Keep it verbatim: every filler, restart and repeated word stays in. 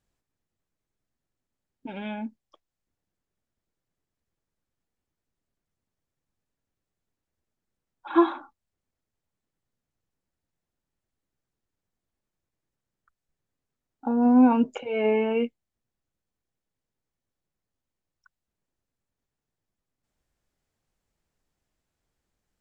Mm-mm. Hah, oh, oke.